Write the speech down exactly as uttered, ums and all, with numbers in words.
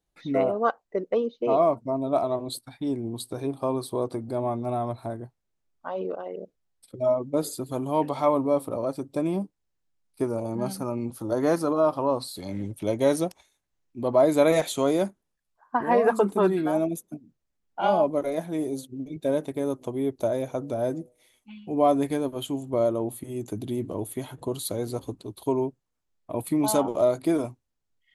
مش لا. وقت لأي شيء. اه فانا لا، انا مستحيل مستحيل خالص وقت الجامعة ان انا اعمل حاجة. أيوه أيوه. فبس فاللي هو بحاول بقى في الاوقات التانية كده، يعني مم. مثلا في الاجازة بقى خلاص، يعني في الاجازة ببقى عايز اريح شوية عايزة وانزل أخد تدريب. يعني هدنة. انا مثلا اه اه. بريح لي اسبوعين ثلاثة كده، الطبيعي بتاع اي حد عادي. وبعد كده بشوف بقى لو في تدريب او في كورس عايز اخد ادخله، او في اه. مسابقة كده.